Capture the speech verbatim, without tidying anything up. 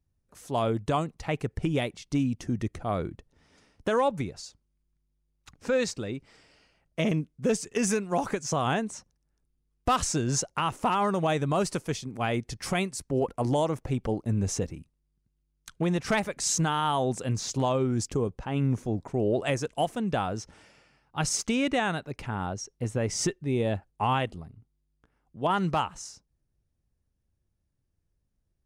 flow don't take a PhD to decode. They're obvious. Firstly, and this isn't rocket science, buses are far and away the most efficient way to transport a lot of people in the city. When the traffic snarls and slows to a painful crawl, as it often does, I stare down at the cars as they sit there idling. One bus